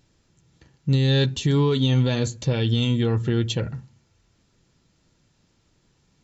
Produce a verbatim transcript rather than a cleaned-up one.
Need to invest in your future.